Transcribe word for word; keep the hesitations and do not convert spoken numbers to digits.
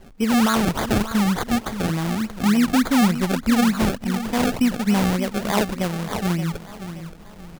Give in mind that the time spent for a moment, and then continue with a beating heart and a clear sense of memory that was altogether assumed.